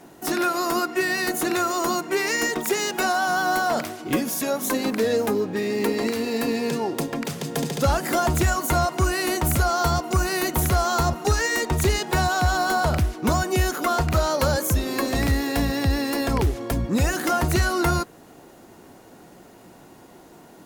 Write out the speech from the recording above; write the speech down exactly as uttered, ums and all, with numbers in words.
Любить, любить тебя, и все в себе убил. Так хотел забыть, забыть, забыть тебя, но не хватало сил. Не хотел любить.